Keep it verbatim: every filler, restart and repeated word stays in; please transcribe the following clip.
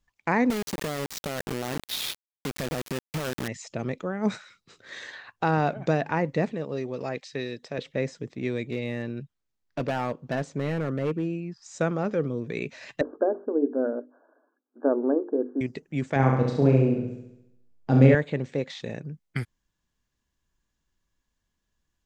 I need to go start lunch because I just heard my stomach growl. Uh, Okay. but I definitely would like to touch base with you again about Best Man or maybe some other movie, especially the the linkage you d- you found between American Fiction